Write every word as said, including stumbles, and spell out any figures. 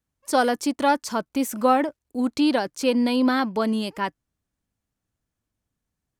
चलचित्र छत्तिसगढ, उटी र चेन्नईमा बनिएका